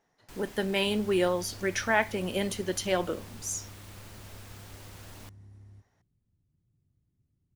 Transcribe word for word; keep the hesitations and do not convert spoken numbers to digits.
with the main wheels retracting into the tail booms.